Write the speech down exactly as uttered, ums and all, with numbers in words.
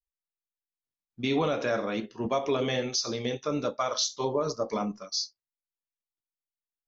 Viuen a terra i probablement s'alimenten de parts toves de plantes.